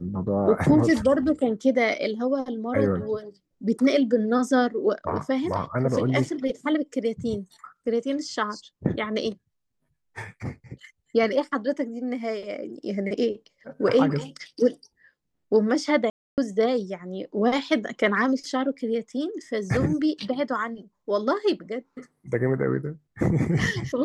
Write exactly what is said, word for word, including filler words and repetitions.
الموضوع وكوفيد برضو كان كده، اللي هو المرض ايوه. وبيتنقل بالنظر و- ما وفاهم، ما انا وفي بقول الآخر لك بيتحل بالكرياتين، كرياتين الشعر. يعني ايه؟ يعني ايه حضرتك دي النهاية؟ يعني يعني ايه؟ وايه حاجه وال- والمشهد عملوه ازاي؟ يعني واحد كان عامل شعره كرياتين فالزومبي بعدوا عني، والله بجد. ده جامد قوي ده.